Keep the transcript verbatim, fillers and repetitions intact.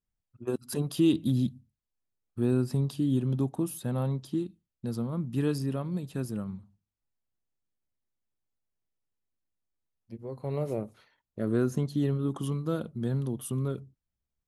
Vedat'ınki iyi- Vedat'ınki yirmi dokuz, Sena'nınki ne zaman? bir Haziran mı, iki Haziran mı? Bir bak ona da. Ya Vedat'ınki yirmi dokuzunda, benim de otuzunda